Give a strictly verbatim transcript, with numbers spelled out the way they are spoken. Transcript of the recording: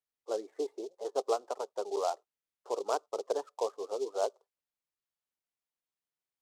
L'edifici és de planta rectangular, format per tres cossos adossats